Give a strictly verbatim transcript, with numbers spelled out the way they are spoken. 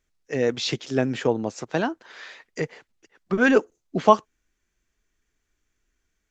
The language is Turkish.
e, bir şekillenmiş olması falan. E, Böyle ufak